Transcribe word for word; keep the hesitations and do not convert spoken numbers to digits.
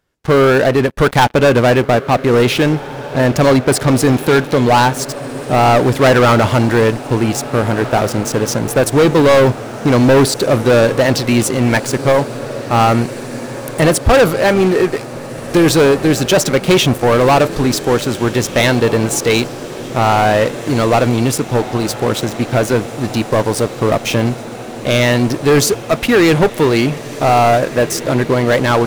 per, I did it per capita divided by population, and Tamaulipas comes in third from last uh, with right around one hundred police per one hundred thousand citizens. That's way below, you know, most of the, the entities in Mexico. Um, and it's part of, I mean, it, there's a, there's a justification for it. A lot of police forces were disbanded in the state, uh, you know, a lot of municipal police forces because of the deep levels of corruption. And there's a period, hopefully, uh, that's undergoing right now,